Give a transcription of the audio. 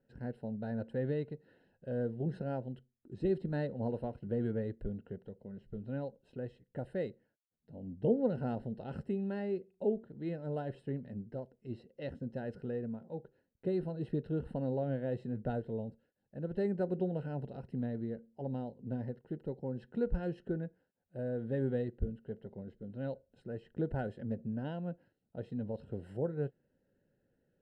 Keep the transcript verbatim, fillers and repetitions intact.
van bijna twee weken. Uh, woensdagavond zeventien mei om half acht, w w w punt cryptocoiners punt n l slash café. Dan donderdagavond achttien mei ook weer een livestream. En dat is echt een tijd geleden. Maar ook Kevan is weer terug van een lange reis in het buitenland. En dat betekent dat we donderdagavond achttien mei weer allemaal naar het CryptoCoiners Clubhuis kunnen. Uh, w w w punt cryptocoiners punt n l slash clubhuis. En met name als je een wat gevorderde